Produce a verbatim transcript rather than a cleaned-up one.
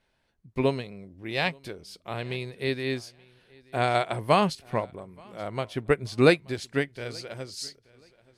blooming reactors. I mean, it is uh, a vast problem. Uh, much of Britain's Lake District has, has